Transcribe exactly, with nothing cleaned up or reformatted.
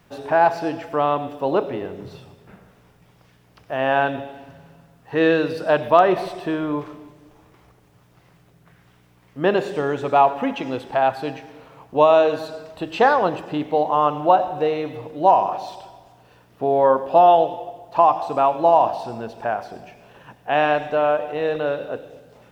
This passage from Philippians and his advice to ministers about preaching this passage was to challenge people on what they've lost. For Paul talks about loss in this passage. And uh, in a, a